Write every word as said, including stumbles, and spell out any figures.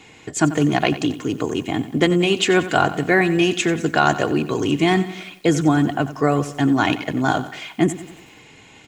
It's something that I deeply believe in. The nature of God, the very nature of the God that we believe in, is one of growth and light and love. And